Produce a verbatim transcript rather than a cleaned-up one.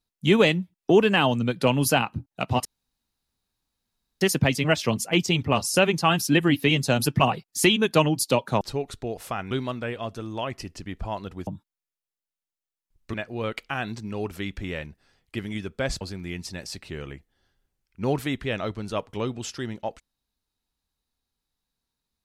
You win. Order now on the McDonald's app. At participating restaurants, eighteen plus, serving times, delivery fee and terms apply. See mcdonalds dot com. TalkSport fan Blue Monday are delighted to be partnered with Blue Network and NordVPN, giving you the best using the internet securely. NordVPN opens up global streaming options